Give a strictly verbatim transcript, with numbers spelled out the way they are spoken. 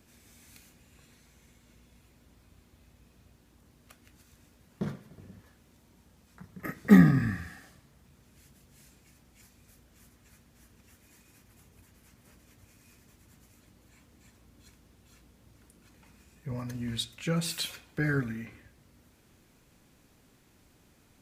You want to use just barely